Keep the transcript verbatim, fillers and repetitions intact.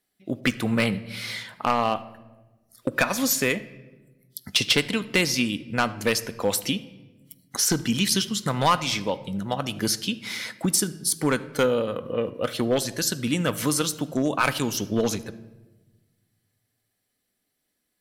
опитомени. А, оказва се, че четири от тези над двеста кости са били всъщност на млади животни, на млади гъски, които са, според а, археолозите са били на възраст около археозоолозите.